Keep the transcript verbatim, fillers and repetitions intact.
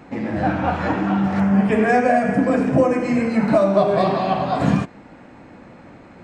You can never have too much Portuguese in you, Cowboy.